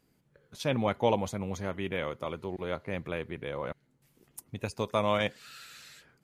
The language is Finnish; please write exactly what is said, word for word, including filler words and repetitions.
Shenmue kolmosen uusia videoita oli tullut ja gameplay-videoja. Mitäs tota noin...